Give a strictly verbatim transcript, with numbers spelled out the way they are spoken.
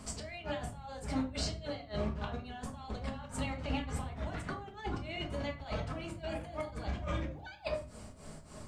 stirring us all this commotion and bumming us all the cops and everything. I'm just like, what's going on, dudes? And they're like, twenty-seven cents. I was like, what?